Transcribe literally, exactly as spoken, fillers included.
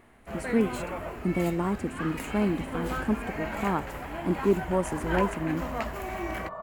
was reached, and they alighted from the train to find a comfortable cart and good horses awaiting them.